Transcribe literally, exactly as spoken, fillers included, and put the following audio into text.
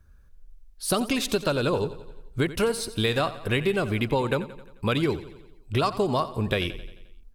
సంక్లిష్టతలలో విట్రస్ లేదా రెటీనా విడిపోవడం మరియు గ్లాకోమా ఉంటాయి.